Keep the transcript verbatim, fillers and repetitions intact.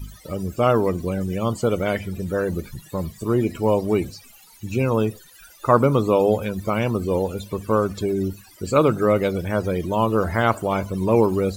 of the thyroid gland, the onset of action can vary from three to twelve weeks. Generally, carbimazole and thiamazole is preferred to this other drug as it has a longer half-life and lower risk